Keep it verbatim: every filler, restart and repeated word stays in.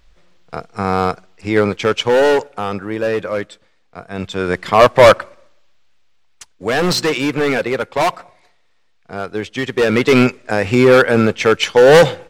uh, uh, here in the church hall and relayed out uh, into the car park. Wednesday evening at eight o'clock, uh, there's due to be a meeting uh, here in the church hall